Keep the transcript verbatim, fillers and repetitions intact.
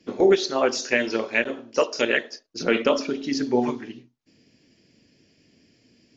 een hoge snelheidstrein zou rijden op dat traject, zou ik dat verkiezen boven vliegen.